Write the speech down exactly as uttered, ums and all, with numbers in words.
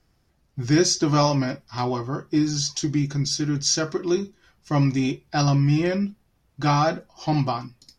This development, however, is to be considered separately from the Elamian god Humban.